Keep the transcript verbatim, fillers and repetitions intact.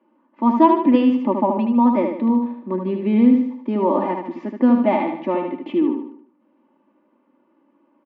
For some plays performing more than two maneuvers, they will have to circle back and join the queue.